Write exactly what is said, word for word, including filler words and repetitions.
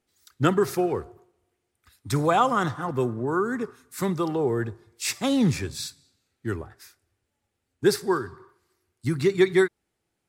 Number four, dwell on how the word from the Lord changes your life. This word, you get, you're, you're